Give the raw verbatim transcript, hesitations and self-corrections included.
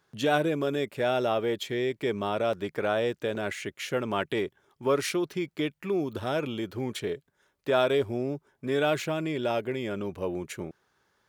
જ્યારે મને ખ્યાલ આવે છે કે મારા દીકરાએ તેના શિક્ષણ માટે વર્ષોથી કેટલું ઉધાર લીધું છે, ત્યારે હું નિરાશાની લાગણી અનુભવું છું.